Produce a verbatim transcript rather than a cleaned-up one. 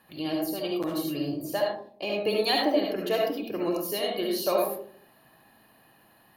coordinazione e consulenza, è impegnata nel progetto di promozione del software